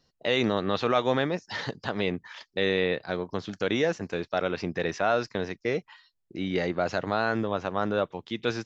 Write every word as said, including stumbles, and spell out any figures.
Ey, no, no solo hago memes, también eh, hago consultorías, entonces para los interesados, que no sé qué, y ahí vas armando, vas armando de a poquito. Eso